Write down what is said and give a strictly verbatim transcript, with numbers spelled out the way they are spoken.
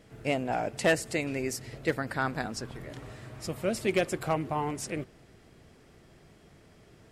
in uh, testing these different compounds that you get? So first we get the compounds in